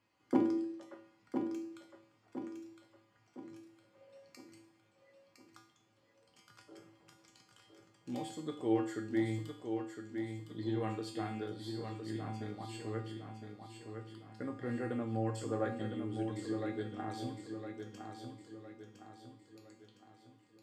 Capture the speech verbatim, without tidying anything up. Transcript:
Most of the code should be most of the code should be easy to understand. This easy to understand. Much to it. Much to it. I'm gonna print it in a mode so that I can use it easily like in ASM.